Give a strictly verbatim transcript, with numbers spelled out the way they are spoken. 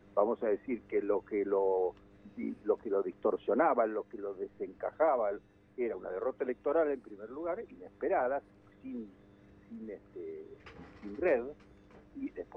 vamos a decir que lo que lo, lo que lo distorsionaba, lo que lo desencajaba, era una derrota electoral en primer lugar, inesperada, sin, sin, este, sin red, y después